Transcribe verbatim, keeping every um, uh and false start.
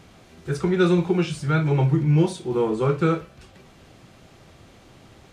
Jetzt kommt wieder so ein komisches Event, wo man brüten muss oder sollte.